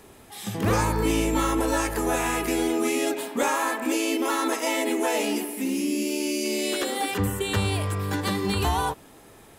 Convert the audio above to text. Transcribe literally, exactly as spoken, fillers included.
Rock me, mama, like a wagon wheel. Rock me, mama, any way you feel.